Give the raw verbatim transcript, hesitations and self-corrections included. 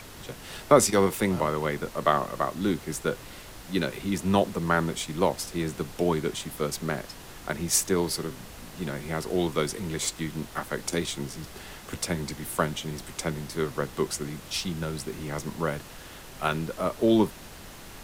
That's the other thing, by the way, that about about Luke is that, you know, he's not the man that she lost. He is the boy that she first met, and he's still sort of, you know, he has all of those English student affectations. He's pretending to be French, and he's pretending to have read books that he, she knows that he hasn't read, and uh, all of